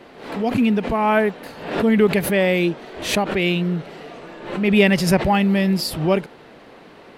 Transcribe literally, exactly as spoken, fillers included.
walking in the park, going to a cafe, shopping, maybe N H S appointments, work.